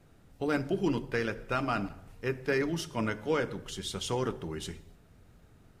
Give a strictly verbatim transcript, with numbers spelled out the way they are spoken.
Olen puhunut teille tämän, ettei uskonne koetuksissa sortuisi.